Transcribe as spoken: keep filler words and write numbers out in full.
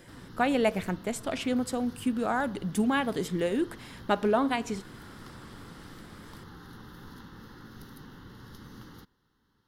Kan je lekker gaan testen als je wil met zo'n Q B R. Doe maar, dat is leuk. Maar het belangrijkste is